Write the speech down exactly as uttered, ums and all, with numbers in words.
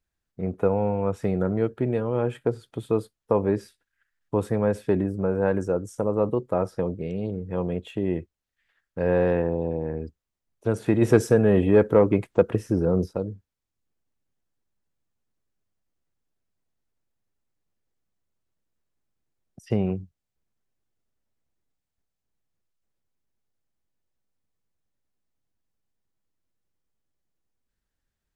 Então, assim, na minha opinião, eu acho que essas pessoas talvez fossem mais felizes, mais realizadas se elas adotassem alguém, e realmente é, transferisse essa energia para alguém que está precisando, sabe? Sim,